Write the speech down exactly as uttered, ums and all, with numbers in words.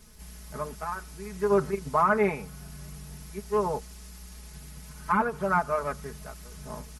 এবং তার বীর্যবতী বাণী কিছু আলোচনা করবার চেষ্টা করতাম।